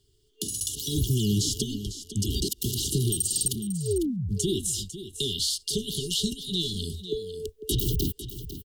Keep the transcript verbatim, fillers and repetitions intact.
Okay, stop. Dit is de hits. Dit is Triggers Radio.